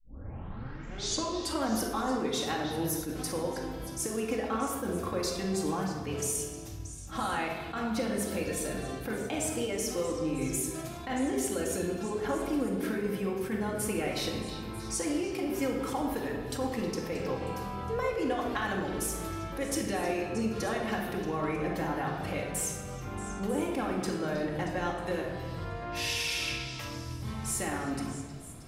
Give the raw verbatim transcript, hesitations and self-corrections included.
Sometimes I wish animals could talk, so we could ask them questions like this. Hi, I'm Janice Peterson from S B S World News, and this lesson will help you improve your pronunciation so you can feel confident talking to people. Maybe not animals, but today we don't have to worry about our pets. We're going to learn about the sh sound.